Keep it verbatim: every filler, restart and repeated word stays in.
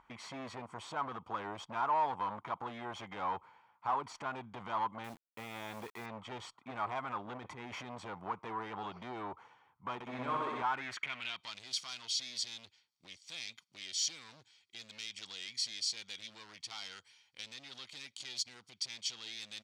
season for some of the players, not all of them, a couple of years ago, how it stunted development and and just, you know, having the limitations of what they were able to do. But you know that Yadi is coming up on his final season, we think, we assume, in the major leagues. He has said that he will retire. And then you're looking at Kisner potentially, and then